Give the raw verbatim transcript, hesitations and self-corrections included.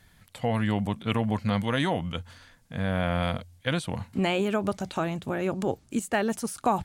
tar robot, robotarna våra jobb. Eh, är det så? Nej, robotar tar inte våra jobb. Istället så skapar